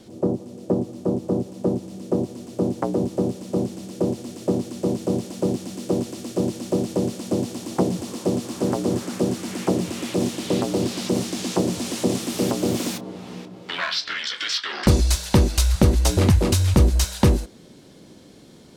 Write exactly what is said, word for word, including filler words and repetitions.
Masters of Disco.